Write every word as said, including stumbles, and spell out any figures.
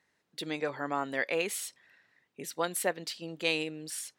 Domingo Germán, their ace. He's won seventeen games.